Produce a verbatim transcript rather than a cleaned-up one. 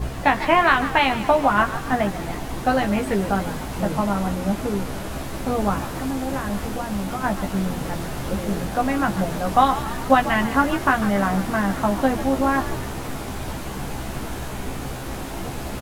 กะแค่ล้างแปรงก็วะอะไรอย่างเงี้ยก็เลยไม่ซื้อตอนนั้นแต่พอมาวันนี้ก็คือเออว่ะถ้ามันได้ล้างทุกวันมันก็อาจจะดีเหมือนกันก็คือก็ไม่หมักหมมแล้วก็วันนั้นเท่าที่ฟังในไลฟ์มาเขาเคยพูดว่า